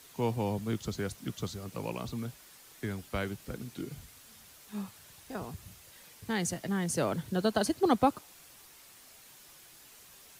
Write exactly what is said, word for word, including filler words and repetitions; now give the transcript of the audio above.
K H, yksi asia, yksi asia on tavallaan semmoinen ikään kuin päivittäinen työ. Oh, joo, näin se, näin se on. No tota, sit mun on pakko